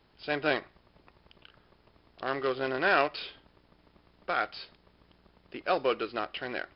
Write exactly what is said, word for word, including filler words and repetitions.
Same thing. Arm goes in and out, but the elbow does not turn there.